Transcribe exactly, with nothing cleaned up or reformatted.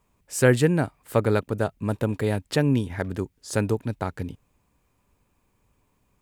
ꯁꯔꯖꯟꯅ ꯐꯒꯠꯂꯛꯄꯗ ꯃꯇꯝ ꯀꯌꯥ ꯆꯪꯅꯤ ꯍꯥꯏꯕꯗꯨ ꯁꯟꯗꯣꯛꯅ ꯇꯥꯛꯀꯅꯤ꯫